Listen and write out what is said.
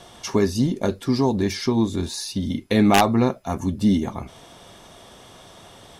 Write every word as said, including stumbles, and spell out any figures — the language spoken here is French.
Choisy a toujours des choses si aimables à vous dire.